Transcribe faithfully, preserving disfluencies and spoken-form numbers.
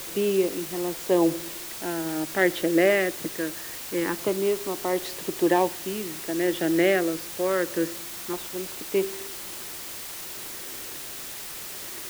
em relação à parte elétrica, é, até mesmo a parte estrutural física, né, janelas, portas, nós tivemos que ter